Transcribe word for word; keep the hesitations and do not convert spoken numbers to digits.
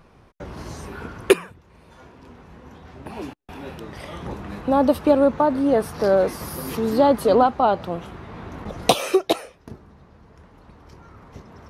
Надо в первый подъезд взять лопату.